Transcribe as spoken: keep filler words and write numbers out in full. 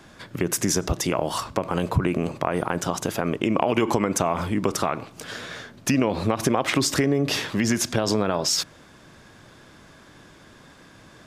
wird diese Partie auch bei meinen Kollegen bei Eintracht F M im Audiokommentar übertragen. Dino, nach dem Abschlusstraining, wie sieht es personell aus?